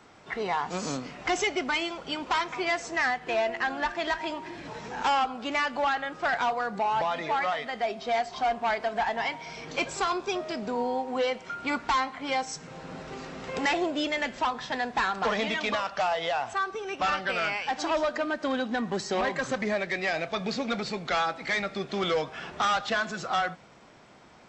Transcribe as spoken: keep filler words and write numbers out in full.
pancreas. Mm-hmm. Kasi di ba yung, yung pancreas natin, ang laki-laking um, ginagawa nun for our body, body part right. of the digestion, part of the ano, and it's something to do with your pancreas na hindi na nag-function ng tama. Or hindi kinakaya. Something like that eh. At saka huwag ka matulog ng busog. May kasabihan na ganyan, na pag busog na busog ka at ikay natutulog, uh, chances are